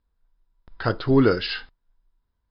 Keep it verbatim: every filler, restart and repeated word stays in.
katholisch